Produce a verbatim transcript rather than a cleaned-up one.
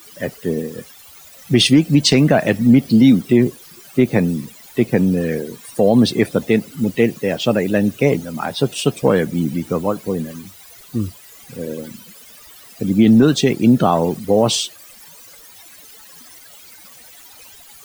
at øh, hvis vi ikke vi tænker, at mit liv, det, det kan, det kan øh, formes efter den model der, så er der et eller andet galt med mig, så, så tror jeg, at vi, vi gør vold på hinanden. Mm. Øh, fordi vi er nødt til at inddrage vores